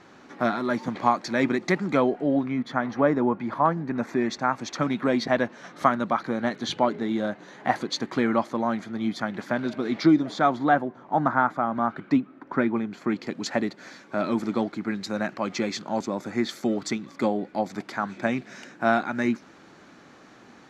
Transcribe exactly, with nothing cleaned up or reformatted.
Uh, at Latham Park today, but it didn't go all Newtown's way. They were behind in the first half as Tony Gray's header found the back of the net despite the uh, efforts to clear it off the line from the Newtown defenders, but they drew themselves level on the half-hour mark. A deep Craig Williams free kick was headed uh, over the goalkeeper into the net by Jason Oswell for his fourteenth goal of the campaign, uh, and they